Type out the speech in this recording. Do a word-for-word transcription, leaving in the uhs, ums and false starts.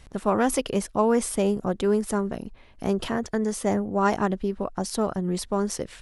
The thoracic is always saying or doing something and can't understand why other people are so unresponsive.